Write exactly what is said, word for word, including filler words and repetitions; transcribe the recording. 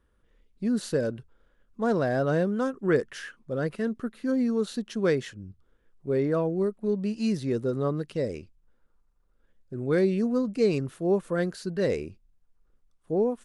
You said, "My lad, I am not rich, but I can procure you a situation where your work will be easier than on the quay, and where you will gain four francs a day. Four